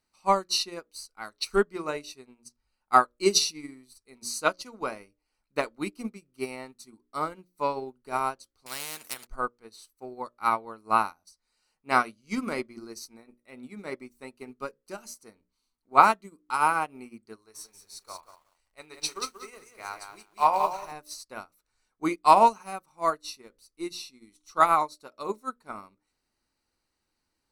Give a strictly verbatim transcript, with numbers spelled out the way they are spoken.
hardships, our tribulations, our issues in such a way that we can begin to unfold God's plan and purpose for our lives. Now, you may be listening and you may be thinking, but Dustin, why do I need to listen to Scoff? And the, and truth, the truth is, guys, we, we all have stuff. We all have hardships, issues, trials to overcome.